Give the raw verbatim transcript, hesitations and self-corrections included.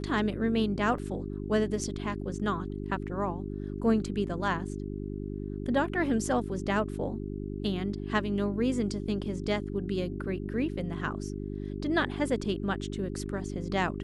time it remained doubtful whether this attack was not, after all, going to be the last. The doctor himself was doubtful, and, having no reason to think his death would be a great grief in the house, did not hesitate much to express his doubt.